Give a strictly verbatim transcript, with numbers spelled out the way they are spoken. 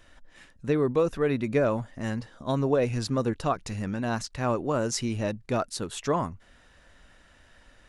They were both ready to go, and on the way his mother talked to him and asked how it was he had got so strong.